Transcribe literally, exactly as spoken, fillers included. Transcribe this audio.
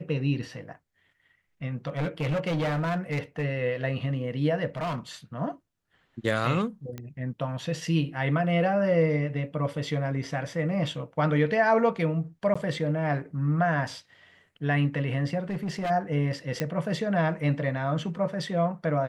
pedírsela. Entonces, que es lo que llaman este, la ingeniería de prompts, ¿no? Ya. Este, entonces, sí, hay manera de, de profesionalizarse en eso. Cuando yo te hablo que un profesional más la inteligencia artificial es ese profesional entrenado en su profesión, pero